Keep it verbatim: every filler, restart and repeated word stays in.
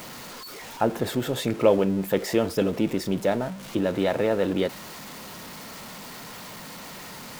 Altres usos inclouen infeccions de l'otitis mitjana i la diarrea del viatger.